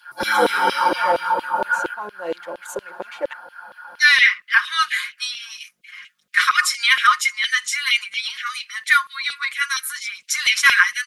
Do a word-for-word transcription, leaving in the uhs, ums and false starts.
喜欢的一种送礼方式吧。对，然后你好几年好几年的积累，你的银行里面账户又会看到自己积累下来的